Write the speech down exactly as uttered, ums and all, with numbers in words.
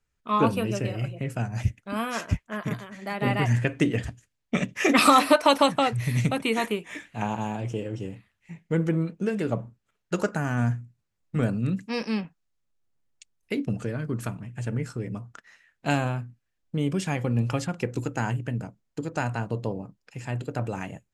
อ๋อโอเคโอเกริ่นเฉยเคโอเคโอเคๆให้ฟัง อ่าอ่าอ่าอ่าได้ คได้ได้ นคุณอคติอะ อ๋อโทษโทษโทษโทษทีโทษที อ่าอ่าโอเคโอเคมันเป็นเรื่องเกี่ยวกับตุ๊กตาเหมือนอืมอืมเอ้ยผมเคยเล่าให้คุณฟังไหมอาจจะไม่เคยมั้งอ่ามีผู้ชายคนหนึ่งเขาชอบเก็บตุ๊กตาที่เป็นแบบตุ๊กตาตาโตๆอะคล้ายๆตุ๊กตาบลายอะ